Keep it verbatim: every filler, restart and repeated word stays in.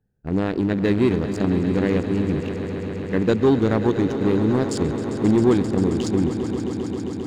Она иногда верила в самые невероятные вещи. Когда долго работаешь в реанимации, поневоле становишься мистиком.